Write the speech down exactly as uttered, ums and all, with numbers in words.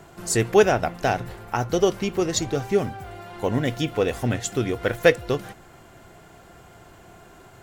se puede adaptar a todo tipo de situación, con un equipo de home studio perfecto